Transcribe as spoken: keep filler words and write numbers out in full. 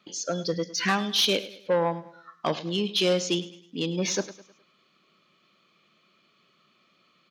It's under the Township form of New Jersey Municipal